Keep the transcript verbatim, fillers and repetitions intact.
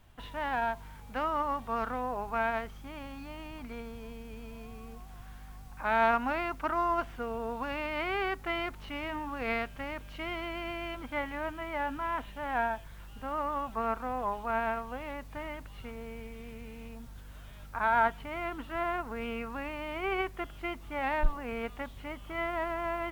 Доброго сіяли, а ми просу витепчем, витепчем, зеленая наша доброго витепчем. А чем же вы вытепчете, вытепчете